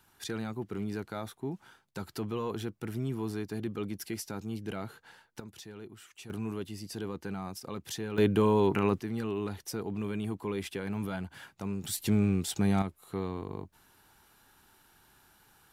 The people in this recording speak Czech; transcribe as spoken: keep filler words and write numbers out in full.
přijali nějakou první zakázku, tak to bylo, že první vozy tehdy belgických státních drah tam přijeli už v červnu dva tisíce devatenáct, ale přijeli do relativně lehce obnoveného kolejiště a jenom ven. Tam s tím jsme nějak